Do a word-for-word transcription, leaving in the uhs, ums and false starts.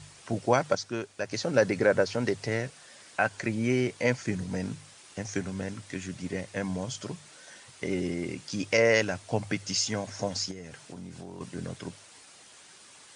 Pourquoi? Parce que la question de la dégradation des terres a créé un phénomène, un phénomène que je dirais un monstre, et qui est la compétition foncière au niveau de notre